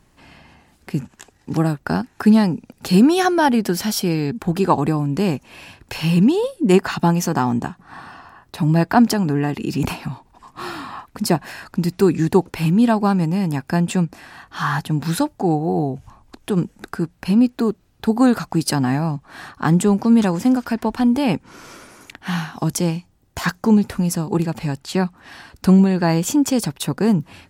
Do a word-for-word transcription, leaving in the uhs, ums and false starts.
그 뭐랄까 그냥 개미 한 마리도 사실 보기가 어려운데 뱀이 내 가방에서 나온다. 정말 깜짝 놀랄 일이네요. 진짜 근데 또 유독 뱀이라고 하면은 약간 좀 아, 좀 무섭고 좀 그 뱀이 또 독을 갖고 있잖아요. 안 좋은 꿈이라고 생각할 법한데 아, 어제 닭 꿈을 통해서 우리가 배웠죠. 동물과의 신체 접촉은